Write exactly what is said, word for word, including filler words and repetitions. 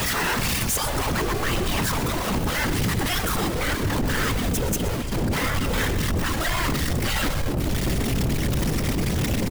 ค่ะซึ่งกรมอนามัยเนี่ยเขาก็บอกว่าเรื่องของน้ำประปาเนี่ยจริงๆได้นะเพราะว่า